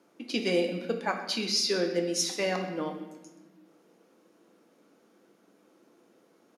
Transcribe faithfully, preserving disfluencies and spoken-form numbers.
Puis tu vas un peu partout sur l'hémisphère nord.